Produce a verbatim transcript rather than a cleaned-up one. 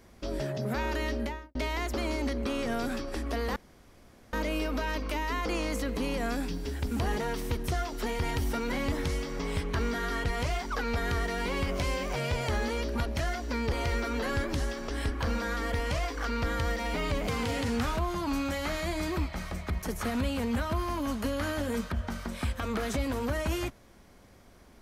Tell me you're no good. I'm brushing away